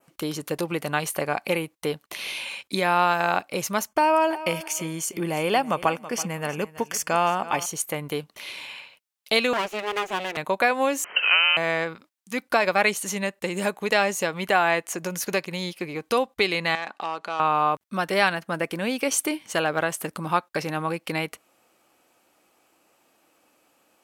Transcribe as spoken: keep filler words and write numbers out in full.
aktiivsete tublide naistega eriti. Ja esmaspäeval ehk siis üleeile ma palkasin endale lõpuks ka assistendi. Elu esimene selline kogemus. Tükk aega väristasin, et ei tea kuidas ja mida, et see tundus kuidagi nii ikkagi utoopiline, aga ma tean, et ma tegin õigesti, sellepärast, et kui ma hakkasin oma kõiki neid